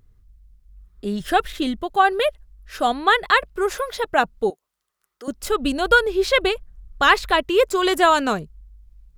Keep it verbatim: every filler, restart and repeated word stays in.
এইসব শিল্পকর্মের সম্মান আর প্রশংসা প্রাপ্য, তুচ্ছ বিনোদন হিসেবে পাশ কাটিয়ে চলে যাওয়া নয়।